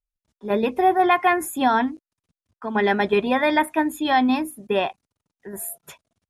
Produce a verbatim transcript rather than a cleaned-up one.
La letra de la canción, como la mayoría de las canciones de St.